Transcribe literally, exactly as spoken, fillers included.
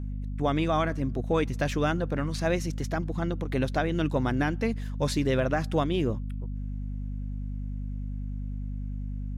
tu amigo ahora te empujó y te está ayudando, pero no sabes si te está empujando porque lo está viendo el comandante o si de verdad es tu amigo.